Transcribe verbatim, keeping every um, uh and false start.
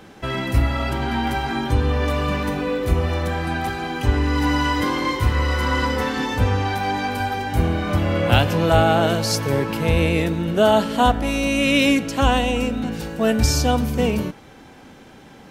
At last there came the happy time when something